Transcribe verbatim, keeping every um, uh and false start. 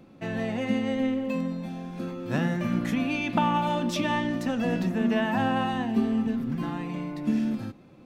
Then creep out gentle at the dead of night.